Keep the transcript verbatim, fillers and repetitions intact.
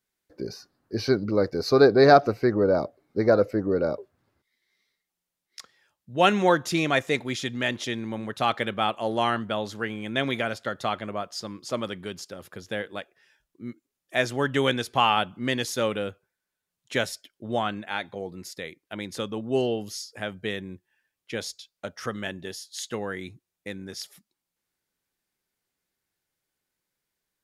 this. It shouldn't be like this. So they, they have to figure it out. They got to figure it out. One more team I think we should mention when we're talking about alarm bells ringing, and then we got to start talking about some some of the good stuff, because they're like, as we're doing this pod, Minnesota just won at Golden State. I mean, so the Wolves have been just a tremendous story in this